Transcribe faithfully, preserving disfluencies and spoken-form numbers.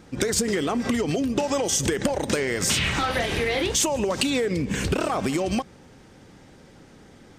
En el amplio mundo de los deportes. All right, you ready? Solo aquí en Radio